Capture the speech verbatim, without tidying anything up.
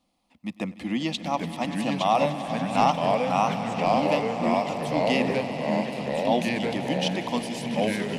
Mit dem Pürierstab fein zermahlen, nach und nach Olivenöl dazugeben, auf die gewünschte Konsistenz